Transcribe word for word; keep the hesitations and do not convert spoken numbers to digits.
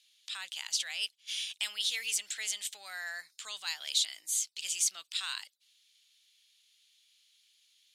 podcast, right? And we hear he's in prison for parole violations because he smoked pot.